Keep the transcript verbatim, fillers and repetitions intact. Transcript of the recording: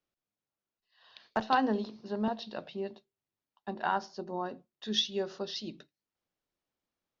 But finally the merchant appeared and asked the boy to shear for sheep.